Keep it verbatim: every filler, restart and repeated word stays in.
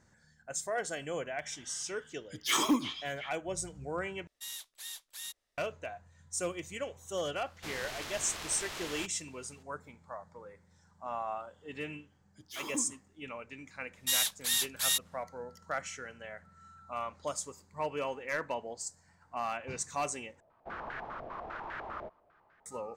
As far as I know, it actually circulates, and I wasn't worrying about that. So if you don't fill it up here, I guess the circulation wasn't working properly. Uh, it didn't, I guess, it, you know, it didn't kind of connect and didn't have the proper pressure in there. Um, plus, with probably all the air bubbles, uh, it was causing it flow.